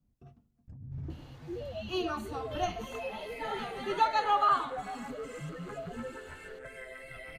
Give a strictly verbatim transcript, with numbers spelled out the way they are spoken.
Y los hombres. Y yo que he robado.